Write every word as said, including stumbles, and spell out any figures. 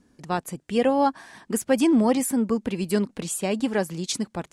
двадцать первого господин Моррисон был приведен к присяге в различных портфелях